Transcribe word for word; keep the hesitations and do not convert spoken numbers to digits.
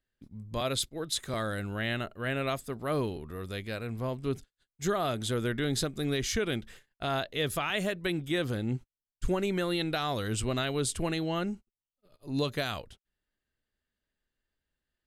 bought a sports car and ran ran it off the road, or they got involved with drugs, or they're doing something they shouldn't. Uh, if I had been given twenty million dollars when I was twenty-one, look out.